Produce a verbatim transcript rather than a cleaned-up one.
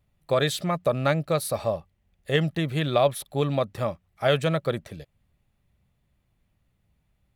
କରିଶ୍ମା ତନ୍ନାଙ୍କ ସହ M T ଭି love school ମଧ୍ୟ ଆୟୋଜନ କରିଥିଲେ ।